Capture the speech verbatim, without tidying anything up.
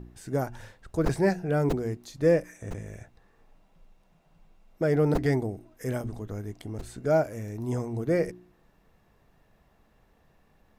ですが、ここですね、ラングエッジで、えーまあ、いろんな言語を選ぶことができますが、えー、日本語で